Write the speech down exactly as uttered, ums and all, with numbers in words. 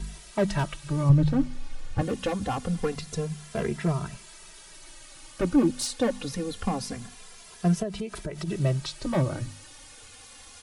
I tapped the barometer, and it jumped up and pointed to very dry. The boots stopped as he was passing, and said he expected it meant tomorrow.